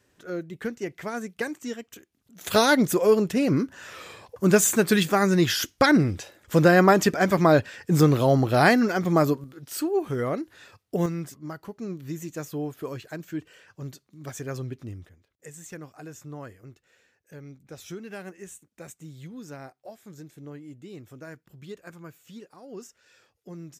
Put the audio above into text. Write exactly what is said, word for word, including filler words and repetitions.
Äh, die könnt ihr quasi ganz direkt fragen zu euren Themen. Und das ist natürlich wahnsinnig spannend. Von daher mein Tipp, einfach mal in so einen Raum rein und einfach mal so zuhören und mal gucken, wie sich das so für euch anfühlt und was ihr da so mitnehmen könnt. Es ist ja noch alles neu und ähm, das Schöne daran ist, dass die User offen sind für neue Ideen. Von daher probiert einfach mal viel aus und